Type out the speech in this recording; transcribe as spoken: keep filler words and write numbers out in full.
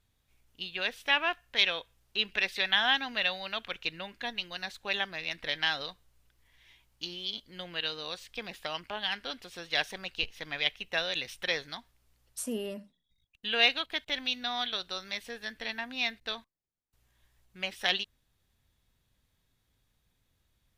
Y yo estaba, pero impresionada número uno, porque nunca en ninguna escuela me había entrenado. Y número dos, que me estaban pagando, entonces ya se me, qui- se me había quitado el estrés, ¿no? Sí, Luego que terminó los dos meses de entrenamiento, me salí